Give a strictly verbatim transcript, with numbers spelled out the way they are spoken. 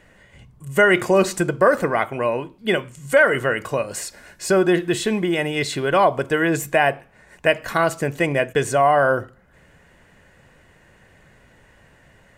very close to the birth of rock and roll, you know, very, very close. So there, there shouldn't be any issue at all. But there is that that constant thing, that bizarre